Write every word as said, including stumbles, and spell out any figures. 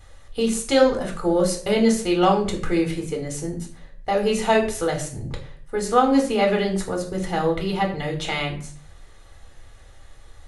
He still, of course, earnestly longed to prove his innocence, though his hopes lessened, for as long as the evidence was withheld he had no chance.